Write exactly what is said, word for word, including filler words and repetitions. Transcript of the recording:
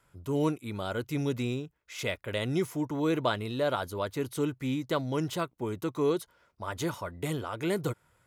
दोन इमारतीं मदीं शेंकड्यांनी फूट वयर बांदिल्ल्या राजवाचेर चलपी त्या मनशाक पळयतकच म्हाजें हड्डें लागलें धडधडपाक.